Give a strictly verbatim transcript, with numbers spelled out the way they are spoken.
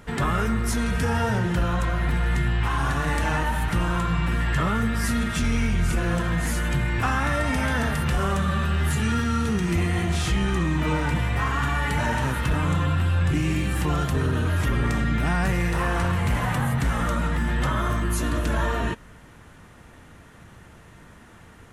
Unto the Lord I have come, unto Jesus I have come, to Yeshua I have come, before the throne I have come, unto the